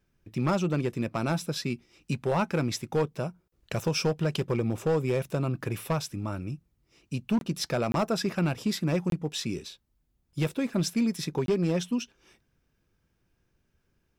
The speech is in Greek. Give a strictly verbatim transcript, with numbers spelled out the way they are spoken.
ετοιμάζονταν για την Επανάσταση υπό άκρα μυστικότητα, καθώς όπλα και πολεμοφόδια έφταναν κρυφά στη Μάνη, οι Τούρκοι της Καλαμάτας είχαν αρχίσει να έχουν υποψίες. Γι' αυτό είχαν στείλει τις οικογένειές τους